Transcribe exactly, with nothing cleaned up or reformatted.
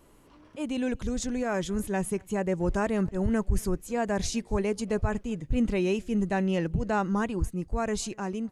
Edilul Clujului a ajuns la secția de votare împreună cu soția, dar și colegii de partid, printre ei fiind Daniel Buda, Marius Nicoară și Alin